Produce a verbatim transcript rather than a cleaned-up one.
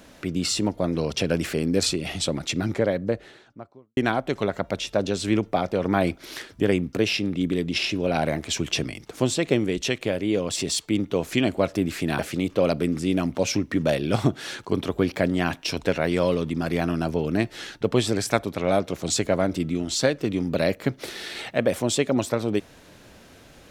rapidissimo quando c'è da difendersi, insomma ci mancherebbe, ma coordinato e con la capacità già sviluppata è ormai direi imprescindibile di scivolare anche sul cemento. Fonseca invece, che a Rio si è spinto fino ai quarti di finale, ha finito la benzina un po' sul più bello contro quel cagnaccio terraiolo di Mariano Navone, dopo essere stato tra l'altro Fonseca avanti di un set e di un break, e beh Fonseca ha mostrato dei